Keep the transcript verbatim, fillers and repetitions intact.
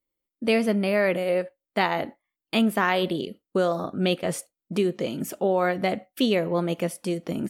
there's a narrative that anxiety will make us do things or that fear will make us do things.